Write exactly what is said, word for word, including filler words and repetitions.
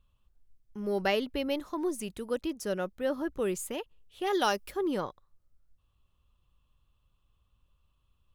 Mobile পে'মেণ্টসমূহ যিটো গতিত জনপ্ৰিয় হৈ পৰিছে সেয়া লক্ষণীয়।